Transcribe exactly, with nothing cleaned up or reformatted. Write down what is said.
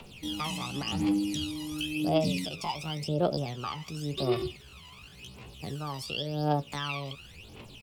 hai giải mã này. Đây sẽ chạy sang chế độ giải mã digital, ấn vào chữ tao